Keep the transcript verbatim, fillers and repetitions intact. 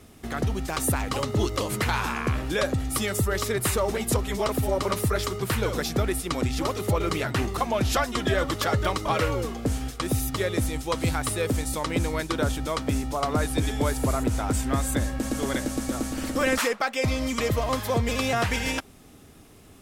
Can do it that side, don't put off car. Look, see I'm fresh to the toe. Ain't talking waterfall, but I'm fresh with the flow. Cause she know they see money, she want to follow me and go. Come on, Sean, you there with your dumb paddle. This girl is involving herself in some innuendo that should not be paralyzing the boys' parameters. You know what I'm saying? Go in there. When I say packaging, you they phone for me, I be.